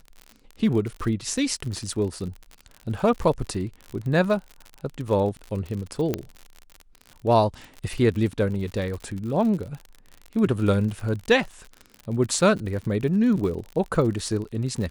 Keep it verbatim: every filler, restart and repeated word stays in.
He would have predeceased Missus Wilson, and her property would never have devolved on him at all. While, if he had lived only a day or two longer, he would have learned of her death, and would certainly have made a new will or codicil in his nephew's